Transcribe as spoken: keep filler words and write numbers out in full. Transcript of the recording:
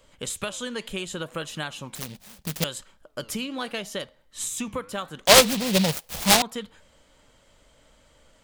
especially in the case of the French national team, because a team, like I said, super talented, arguably the most talented